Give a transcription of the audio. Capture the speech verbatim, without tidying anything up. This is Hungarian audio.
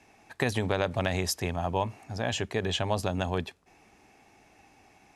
Kezdjünk bele ebbe a nehéz témába. Az első kérdésem az lenne, hogy